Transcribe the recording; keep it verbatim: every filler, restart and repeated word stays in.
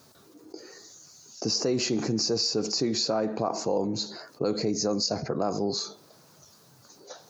The station consists of two side platforms located on separate levels.